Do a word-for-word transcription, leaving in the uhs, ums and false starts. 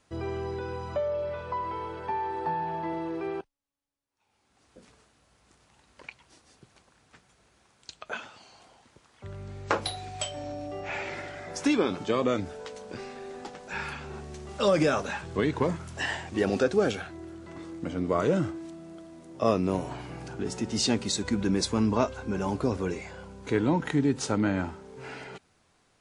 Steven! Jordan. Regarde. Oui, quoi? Bien mon tatouage. Mais je ne vois rien. Oh non. L'esthéticien qui s'occupe de mes soins de bras me l'a encore volé. Quel enculé de sa mère.